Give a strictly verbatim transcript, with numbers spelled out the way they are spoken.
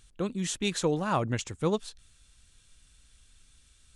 Don't you speak so loud, Mister Phillips.